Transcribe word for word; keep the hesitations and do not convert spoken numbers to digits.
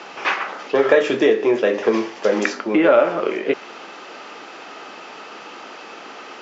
Can guys shoot it at things like them primary school? Yeah.